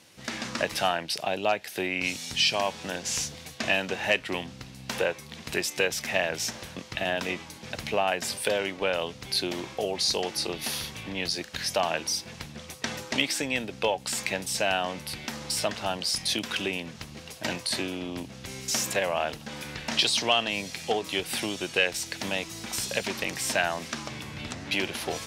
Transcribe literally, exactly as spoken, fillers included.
at times. I like the sharpness and the headroom that this desk has, and it applies very well to all sorts of music styles. Mixing in the box can sound sometimes too clean and too sterile. Just running audio through the desk makes everything sound beautiful.